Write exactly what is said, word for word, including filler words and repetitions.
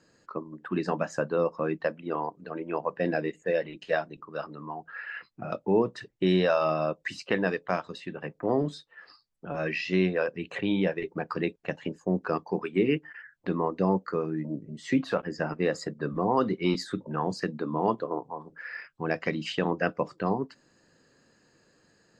comme tous les ambassadeurs euh, établis en, dans l'Union européenne l'avaient fait à l'égard des gouvernements euh, hôtes. Et euh, puisqu'elle n'avait pas reçu de réponse, euh, j'ai euh, écrit avec ma collègue Catherine Fonck un courrier demandant qu'une une suite soit réservée à cette demande et soutenant cette demande en, en, en la qualifiant d'importante.